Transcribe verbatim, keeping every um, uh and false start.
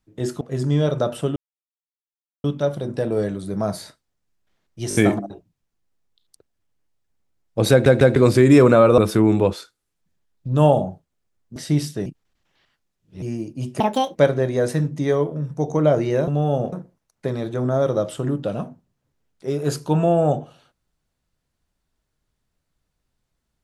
Es, co- es mi verdad absoluta frente a lo de los demás. Y está Sí. mal. O sea, que que conseguiría una verdad según vos. No, existe. Y, y creo que perdería sentido un poco la vida como tener ya una verdad absoluta, ¿no? E- Es como